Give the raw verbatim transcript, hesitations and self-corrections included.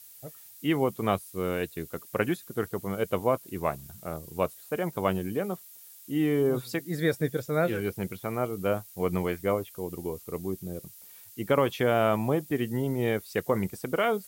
Так. И вот у нас э, эти, как продюсеры, которых я упомянул, это Влад и Ваня. Э, Влад Слесаренко, Ваня Люленов. И все известные персонажи. Известные персонажи, да. У одного есть галочка, у другого скоро будет, наверное. И, короче, мы перед ними все комики собираются,